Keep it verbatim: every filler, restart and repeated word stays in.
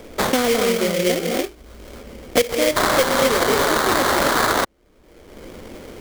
sağlandığında eter tepkileri